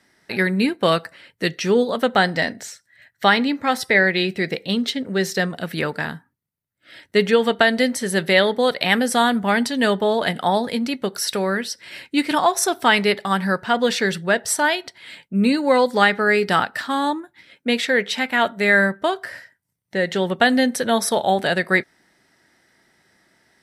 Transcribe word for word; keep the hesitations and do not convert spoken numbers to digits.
your new book, The Jewel of Abundance, Finding Prosperity Through the Ancient Wisdom of Yoga. The Jewel of Abundance is available at Amazon, Barnes and Noble, and all indie bookstores. You can also find it on her publisher's website, new world library dot com. Make sure to check out their book, The Jewel of Abundance, and also all the other great